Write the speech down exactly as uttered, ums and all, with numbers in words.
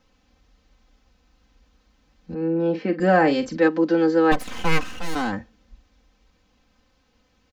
Нифига, я тебя буду называть Ха-Ха.